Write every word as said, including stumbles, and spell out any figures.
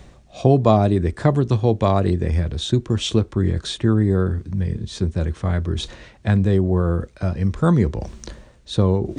whole body. They covered the whole body. They had a super slippery exterior made of synthetic fibers, and they were uh, impermeable. So